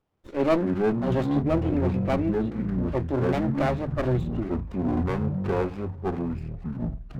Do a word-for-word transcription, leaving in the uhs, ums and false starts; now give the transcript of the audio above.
Eren els estudiants universitaris que tornaran casa per l'estiu.